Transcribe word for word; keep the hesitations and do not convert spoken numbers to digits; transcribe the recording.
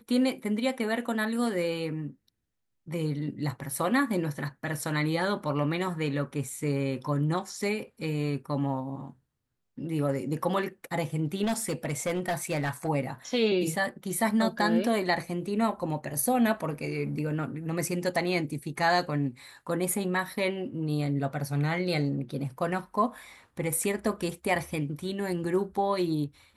tiene, tendría que ver con algo de, de las personas, de nuestra personalidad o por lo menos de lo que se conoce eh, como, digo, de, de cómo el argentino se presenta hacia el afuera. Sí, Quizá- quizás no ok. tanto el argentino como persona, porque digo, no, no me siento tan identificada con, con esa imagen ni en lo personal ni en quienes conozco, pero es cierto que este argentino en grupo